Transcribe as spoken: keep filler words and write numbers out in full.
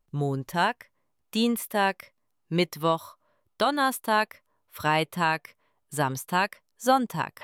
Montag, Dienstag, Mittwoch, Donnerstag, Freitag, Samstag, Sonntag.